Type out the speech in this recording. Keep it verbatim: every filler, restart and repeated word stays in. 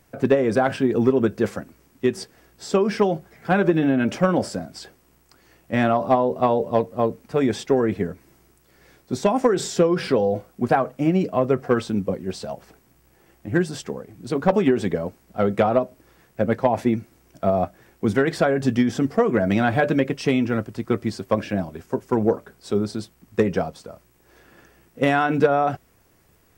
today is actually a little bit different. It's social kind of in an internal sense. And I'll, I'll, I'll, I'll tell you a story here. So software is social without any other person but yourself. And here's the story. So a couple of years ago, I got up, had my coffee, uh, was very excited to do some programming, and I had to make a change on a particular piece of functionality for, for work. So this is day job stuff. And uh,